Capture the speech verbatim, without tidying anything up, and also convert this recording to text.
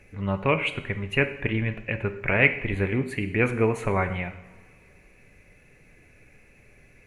на то, что комитет примет этот проект резолюции без голосования.